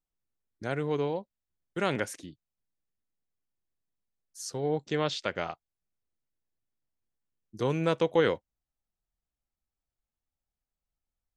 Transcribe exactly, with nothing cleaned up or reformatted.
なるほど。プランが好き。そうきましたか。どんなとこよ。